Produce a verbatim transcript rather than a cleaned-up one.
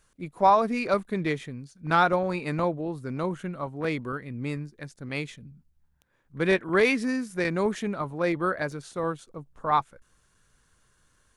Equality of conditions not only ennobles the notion of labor in men's estimation, but it raises the notion of labor as a source of profit.